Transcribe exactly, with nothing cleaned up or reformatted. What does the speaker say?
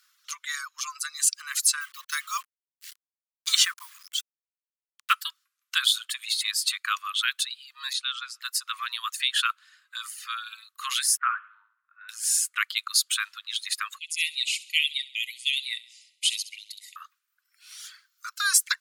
drugie urządzenie z N F C do tego i się połączy. A to też rzeczywiście jest ciekawa rzecz i myślę, że zdecydowanie łatwiejsza w korzystaniu z takiego sprzętu niż gdzieś tam wchodzenie, szukanie, parowanie przez Bluetooth. No to jest tak